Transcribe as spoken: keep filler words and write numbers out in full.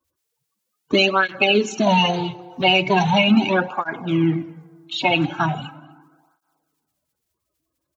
They were based at Weihai Airport near Shanghai.